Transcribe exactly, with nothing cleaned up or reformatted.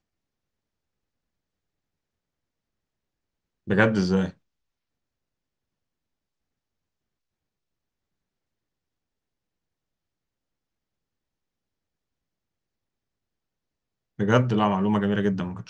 بجد ازاي؟ بجد لا، معلومة جميلة جدا، ما كنتش